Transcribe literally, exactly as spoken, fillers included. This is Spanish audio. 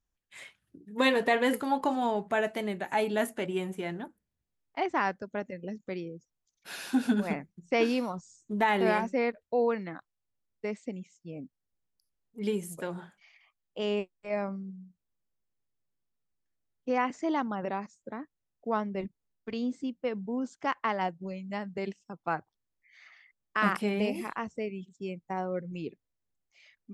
Bueno, tal vez como, como para tener ahí la experiencia, ¿no? Exacto, para tener la experiencia. Bueno, seguimos. Te voy a Dale, hacer una de Cenicienta. Bueno, listo. eh, em, ¿qué hace la madrastra cuando el príncipe busca a la dueña del zapato? A. Ok. Deja a Cenicienta dormir.